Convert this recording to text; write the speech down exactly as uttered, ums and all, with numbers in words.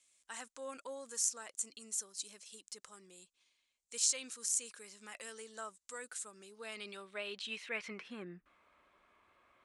I have borne all the slights and insults you have heaped upon me. The shameful secret of my early love broke from me when, in your rage, you threatened him.